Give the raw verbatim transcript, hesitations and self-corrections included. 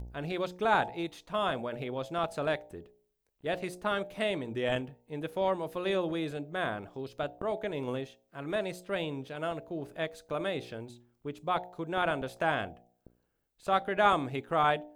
and he was glad each time when he was not selected. Yet his time came in the end, in the form of a little weazened man who spat broken English and many strange and uncouth exclamations which Buck could not understand. "Sacre dam," he cried,